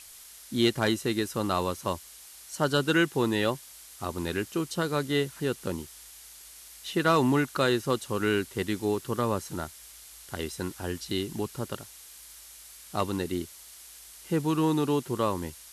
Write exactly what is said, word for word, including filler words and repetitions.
이에 다윗에게서 나와서 사자들을 보내어 아브넬을 쫓아가게 하였더니 시라 우물가에서 저를 데리고 돌아왔으나 다윗은 알지 못하더라. 아브넬이 헤브론으로 돌아오매